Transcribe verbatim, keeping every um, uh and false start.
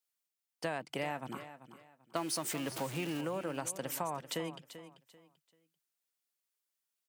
Dödgrävarna. De som fyllde på hyllor och lastade fartyg.